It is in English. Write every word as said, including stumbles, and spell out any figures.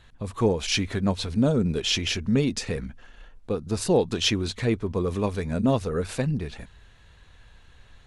Of course, she could not have known that she should meet him, but the thought that she was capable of loving another offended him.